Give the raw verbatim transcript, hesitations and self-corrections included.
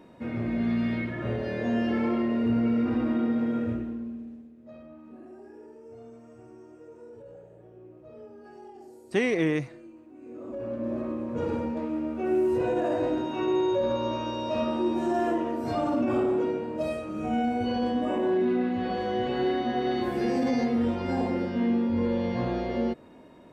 Sí, eh,